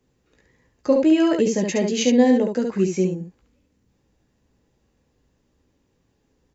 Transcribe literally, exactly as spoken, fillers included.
Kopi O IS A Traditional Local Cuisine